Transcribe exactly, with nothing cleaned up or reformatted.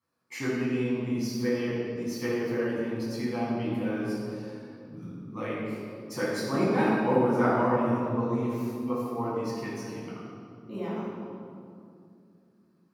attributing these very these very very things to them because th- like to explain that, or was that already the belief before these kids came out? Yeah.